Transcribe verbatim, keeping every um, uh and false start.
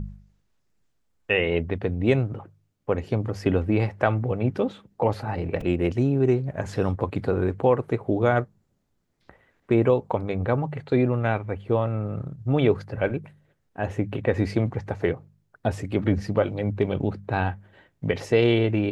Eh, dependiendo. Por ejemplo, si los días están bonitos, cosas al aire libre, hacer un poquito de deporte, jugar, pero convengamos que estoy en una región muy austral, así que casi siempre está feo. Así que principalmente me gusta ver series